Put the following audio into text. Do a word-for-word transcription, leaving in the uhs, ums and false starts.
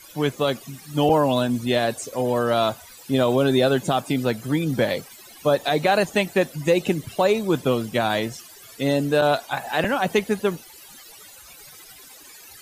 with like New Orleans yet, or uh, you know, one of the other top teams like Green Bay. But I got to think that they can play with those guys, and uh, I, I don't know. I think that the